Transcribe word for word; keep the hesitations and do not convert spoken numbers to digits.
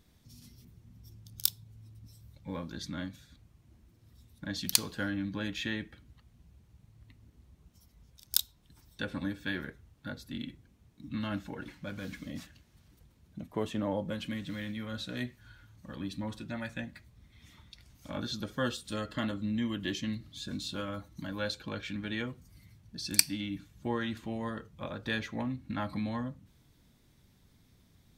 I love this knife. Nice utilitarian blade shape. Definitely a favorite. That's the nine forty by Benchmade. And of course, you know, all Benchmades are made in the U S A, or at least most of them, I think. Uh, this is the first uh, kind of new addition since uh, my last collection video. This is the four eighty-four dash one uh, Nakamura.